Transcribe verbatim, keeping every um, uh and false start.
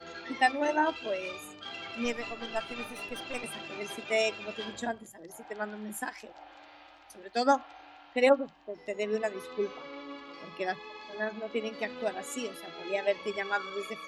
cita nueva, pues mi recomendación es que esperes a que ver si te, como te he dicho antes, a ver si te mando un mensaje. Sobre todo, creo que te debe una disculpa, porque las personas no tienen que actuar así, o sea, podría haberte llamado desde